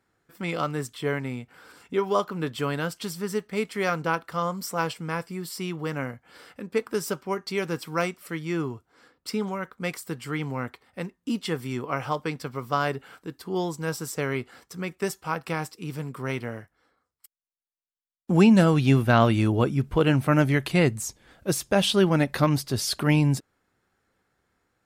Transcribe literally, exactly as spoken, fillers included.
with me on this journey. You're welcome to join us. Just visit patreon.com slash Matthew C. Winner and pick the support tier that's right for you. Teamwork makes the dream work, and each of you are helping to provide the tools necessary to make this podcast even greater. We know you value what you put in front of your kids, especially when it comes to screens